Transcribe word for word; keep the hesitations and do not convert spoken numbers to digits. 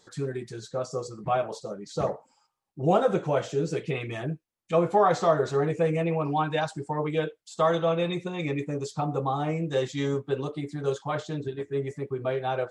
opportunity to discuss those in the Bible study. So one of the questions that came in, oh, before I start, is there anything anyone wanted to ask before we get started on anything? Anything that's come to mind as you've been looking through those questions? Anything you think we might not have